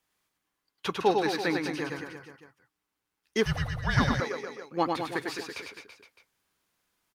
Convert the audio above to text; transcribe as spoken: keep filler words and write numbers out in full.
to pull this thing together. If we really want to fix it.